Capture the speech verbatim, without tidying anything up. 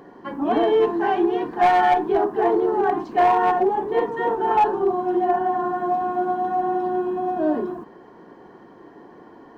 Нехай, нехай, дівка-нючка, вертиться загуляй.